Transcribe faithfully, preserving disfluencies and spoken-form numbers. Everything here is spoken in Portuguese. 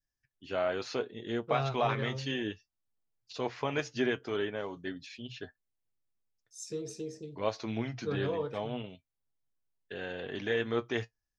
Já, eu sou, eu Ah, legal, legal. particularmente sou fã desse diretor aí, né, o David Fincher. Sim, sim, sim. Gosto muito Não, ele é dele, ótimo. então é, ele é meu terceiro